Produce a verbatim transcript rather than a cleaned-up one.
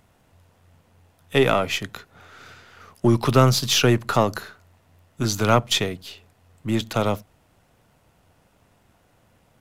Ey aşık, uykudan sıçrayıp kalk, ızdırap çek, bir taraf